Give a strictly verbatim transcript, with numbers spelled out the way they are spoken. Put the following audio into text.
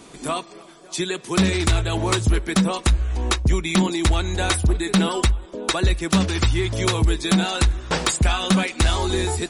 it up. Chile pule, in other words, rip it up. You the only one that's with it now. Baleke babe, you original. Style right now, Liz, hit